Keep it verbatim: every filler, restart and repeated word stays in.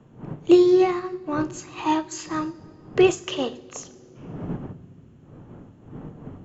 Leah wants to have some biscuits.